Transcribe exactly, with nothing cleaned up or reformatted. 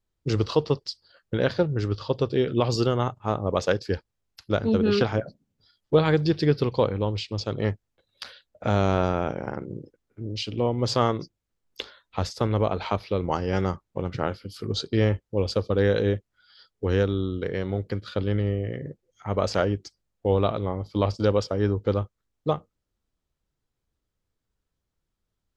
مش بتخطط من الاخر، مش بتخطط ايه اللحظه اللي انا ه- هبقى سعيد فيها. لا، انت بتعيش مهم. الحياه، والحاجات دي بتيجي تلقائي، اللي هو مش مثلا ايه، آه يعني مش اللي هو مثلا هستنى بقى الحفله المعينه، ولا مش عارف الفلوس ايه، ولا سفريه ايه، وهي اللي إيه ممكن تخليني هبقى سعيد، ولا لا أنا في اللحظه دي هبقى سعيد وكده. لا.